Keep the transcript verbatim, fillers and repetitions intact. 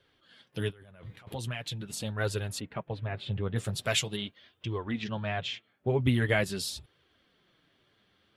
They're either going to couples match into the same residency, couples match into a different specialty, do a regional match. What would be your guys'